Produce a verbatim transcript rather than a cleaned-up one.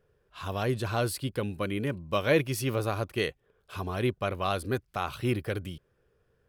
ہوائی جہاز کی کمپنی نے بغیر کسی وضاحت کے ہماری پرواز میں تاخیر کر دی۔